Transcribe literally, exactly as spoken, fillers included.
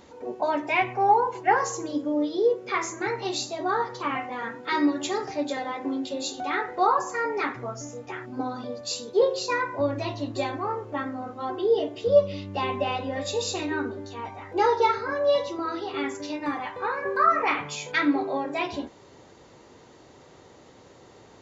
اردک گفت راست میگویی؟ پس من اشتباه کردم. اما چون خجالت میکشیدم باز هم نپرسیدم. ماهیچی. یک شب اردک جوان و مرغابی پیر در دریاچه شنا میکردند. ناگهان یک ماهی از کنار آن رد شد. اما اردک